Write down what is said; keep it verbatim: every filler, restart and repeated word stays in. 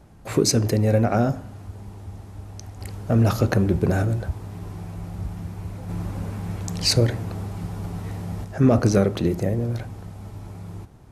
كفؤ سمتني رنعا أملاخ كم لبنا هبنا سوري حماك زارب تليت يعني برا